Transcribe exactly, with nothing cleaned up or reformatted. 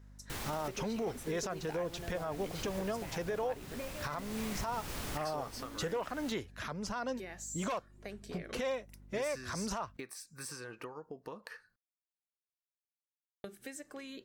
아, 정부 예산 제대로 집행하고 국정운영 제대로 감사 아, 제대로 하는지 감사하는 이것 국회의 감사. It's, this is an adorable book. Physically